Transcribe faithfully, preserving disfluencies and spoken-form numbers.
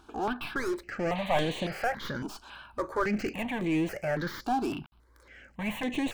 or treat coronavirus infections, according to interviews and a study. Researchers